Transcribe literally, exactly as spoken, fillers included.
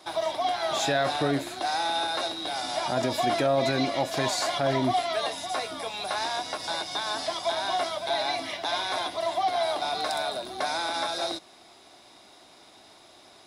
showerproof, ideal for the garden, office, home.